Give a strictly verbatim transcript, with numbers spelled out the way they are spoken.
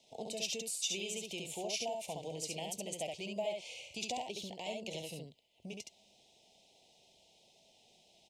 unterstützt Schwesig den Vorschlag von Bundesfinanzminister Klingbeil, die staatlichen Eingriffen mit